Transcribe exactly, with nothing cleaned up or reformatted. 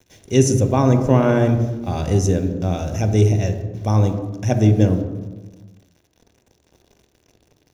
Is this a violent crime? Uh, is it, uh, have they had violent, have they been